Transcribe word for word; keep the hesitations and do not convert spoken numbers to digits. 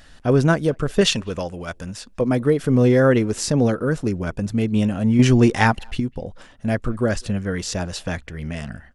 I was not yet proficient with all the weapons, but my great familiarity with similar earthly weapons made me an unusually apt pupil, and I progressed in a very satisfactory manner.